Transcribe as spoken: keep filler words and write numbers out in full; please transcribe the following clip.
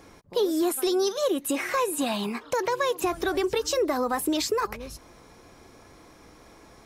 Если не верите, хозяин, то давайте отрубим причиндалу во смешнок